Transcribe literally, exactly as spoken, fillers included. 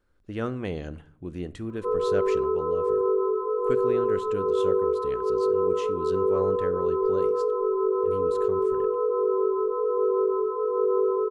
The young man, with the intuitive perception of a lover, quickly understood the circumstances in which he was involuntarily placed, and he was comforted.